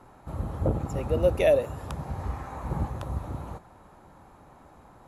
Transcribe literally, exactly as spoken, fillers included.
Take a look at it.